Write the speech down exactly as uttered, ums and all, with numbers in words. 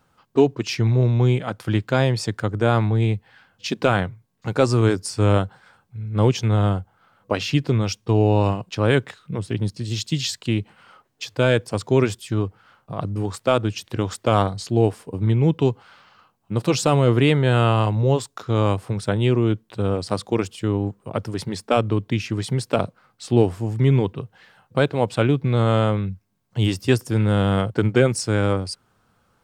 То, почему мы отвлекаемся, когда мы читаем. Оказывается, научно посчитано, что человек, ну, среднестатистический, читает со скоростью от двухсот до четырехсот слов в минуту, но в то же самое время мозг функционирует со скоростью от восьмисот до тысячи восьмисот слов в минуту. Поэтому абсолютно естественная тенденция